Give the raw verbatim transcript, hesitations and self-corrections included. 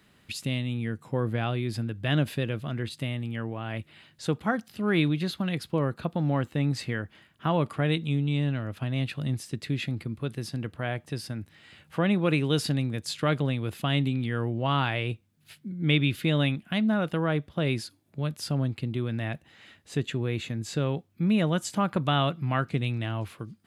understanding your core values and the benefit of understanding your why. So part three, we just want to explore a couple more things here, how a credit union or a financial institution can put this into practice. And for anybody listening that's struggling with finding your why, maybe feeling I'm not at the right place, what someone can do in that situation. So Mia, let's talk about marketing now for